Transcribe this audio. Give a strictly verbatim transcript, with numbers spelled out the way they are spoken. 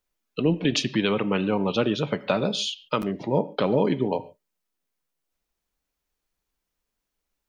En un principi de vermellor en les àrees afectades, amb inflor, calor i dolor.